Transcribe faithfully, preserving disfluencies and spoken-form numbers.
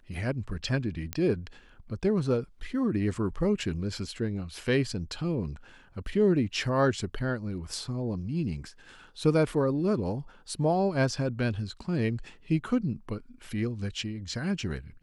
He hadn't pretended he did, but there was a purity of reproach in Missus Stringham's face and tone, a purity charged apparently with solemn meanings, so that for a little, small as had been his claim, he couldn't but feel that she exaggerated.